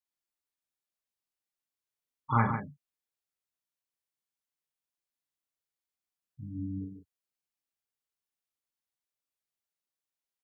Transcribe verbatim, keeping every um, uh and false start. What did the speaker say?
はい。うーん。